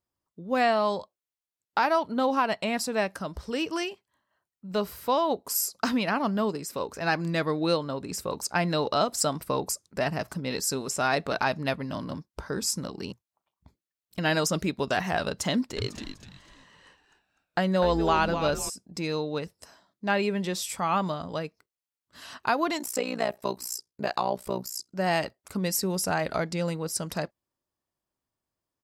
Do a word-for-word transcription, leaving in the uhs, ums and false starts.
Well, I don't know how to answer that completely. The folks, I mean, I don't know these folks, and I never will know these folks. I know of some folks that have committed suicide, but I've never known them personally. And I know some people that have attempted. I know, I know a lot a of lot us of- deal with not even just trauma. Like, I wouldn't say that folks, that all folks that commit suicide are dealing with some type